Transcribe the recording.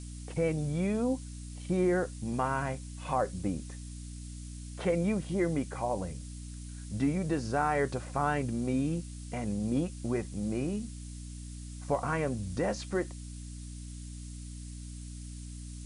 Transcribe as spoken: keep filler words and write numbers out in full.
Can you hear my heartbeat? Can you hear me calling? Do you desire to find me and meet with me? For I am desperate